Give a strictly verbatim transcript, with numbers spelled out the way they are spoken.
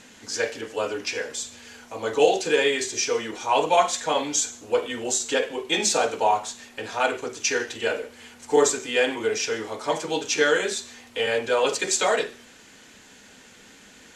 executive leather chairs. Uh, my goal today is to show you how the box comes, what you will get inside the box, and how to put the chair together. Of course, at the end we're going to show you how comfortable the chair is, and uh, let's get started.